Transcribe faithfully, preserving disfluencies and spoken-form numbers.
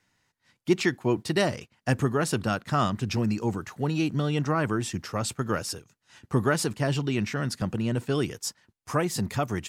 Get your quote today at Progressive dot com to join the over twenty-eight million drivers who trust Progressive. Progressive Casualty Insurance Company and Affiliates. Price and coverage